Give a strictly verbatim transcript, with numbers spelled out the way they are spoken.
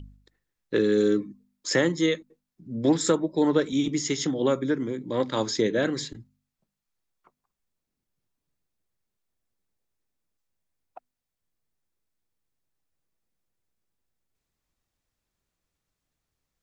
Ee, Sence Bursa bu konuda iyi bir seçim olabilir mi? Bana tavsiye eder misin?